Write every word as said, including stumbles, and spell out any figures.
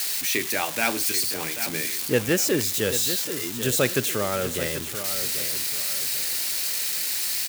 shaped out. That was disappointing to me. Yeah, this is just yeah, this is just, just like the Toronto game. Like the Toronto game.